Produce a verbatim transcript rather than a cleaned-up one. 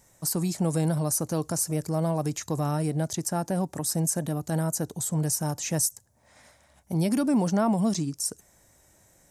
Hlasových novin hlasatelka Světlana Lavičková třicátého prvního prosince devatenáct set osmdesát šest. Někdo by možná mohl říct,